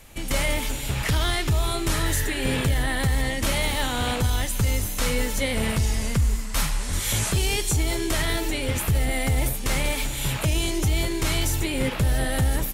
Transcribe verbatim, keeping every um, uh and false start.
Kaybolmuş bir yerde ağlar sessizce. İçimden bir sesle incinmiş bir öf.